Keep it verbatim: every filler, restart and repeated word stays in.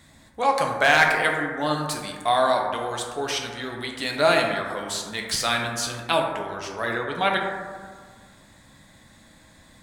Welcome back, everyone, to the Our Outdoors portion of your weekend. I am your host, Nick Simonson, outdoors writer with my